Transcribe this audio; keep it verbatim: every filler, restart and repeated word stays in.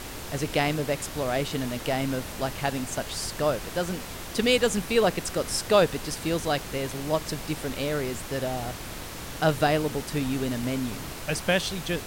as a game of exploration and a game of like having such scope. It doesn't, to me, it doesn't feel like it's got scope. It just feels like there's lots of different areas that are available to you in a menu. Especially just